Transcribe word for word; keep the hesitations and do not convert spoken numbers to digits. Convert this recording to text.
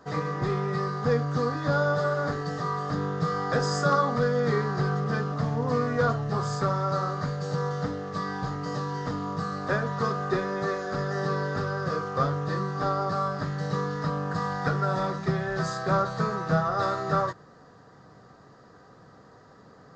Got